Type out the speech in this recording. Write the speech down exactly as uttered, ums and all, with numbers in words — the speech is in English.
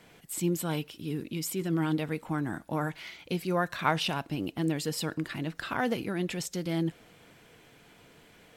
It seems like you, you see them around every corner. Or if you are car shopping and there's a certain kind of car that you're interested in,